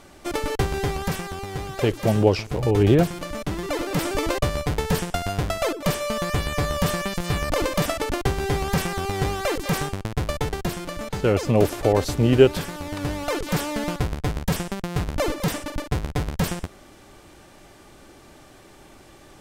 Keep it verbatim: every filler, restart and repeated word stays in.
Take one watch over here. There's no force needed.